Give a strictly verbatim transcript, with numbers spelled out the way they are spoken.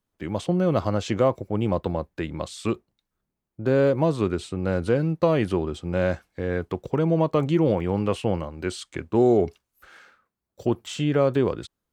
っていう、まあ、そんなような話がここにまとまっています。で、まずですね、全体像ですね。えっと、これもまた議論を呼んだそうなんですけど、こちらではです